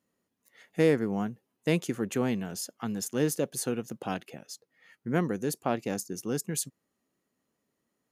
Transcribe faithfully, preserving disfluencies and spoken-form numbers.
Hey everyone, thank you for joining us on this latest episode of the podcast. Remember, this podcast is listener supported.